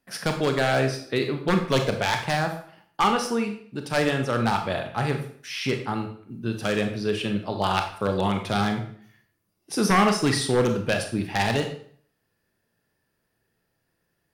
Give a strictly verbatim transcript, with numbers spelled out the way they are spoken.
Next couple of guys, it went like the back half. Honestly, the tight ends are not bad. I have shit on the tight end position a lot for a long time. This is honestly sort of the best we've had it.